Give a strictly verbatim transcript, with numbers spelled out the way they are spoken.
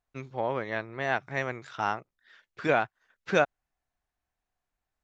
อืมผมว่าเหมือนกันไม่อยากให้มันค้างเพื่อเพื่อ